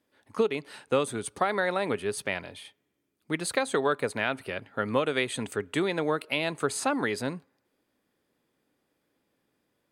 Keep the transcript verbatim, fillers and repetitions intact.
including those whose primary language is Spanish. We discuss her work as an advocate, her motivations for doing the work, and for some reason,